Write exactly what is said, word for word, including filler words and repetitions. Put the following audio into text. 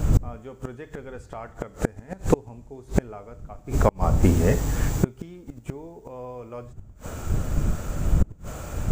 जो प्रोजेक्ट अगर स्टार्ट करते हैं तो हमको उसमें लागत काफ़ी कम आती है, क्योंकि जो लॉज